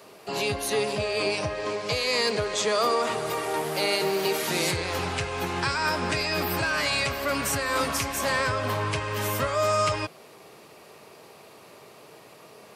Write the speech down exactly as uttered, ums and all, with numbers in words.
You to hear and don't show any fear. I've been flying from town to town.